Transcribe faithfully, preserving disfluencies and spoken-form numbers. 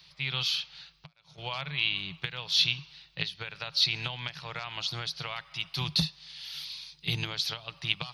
tiros para jugar, y, pero sí, es verdad, si no mejoramos nuestra actitud y nuestro altibajo,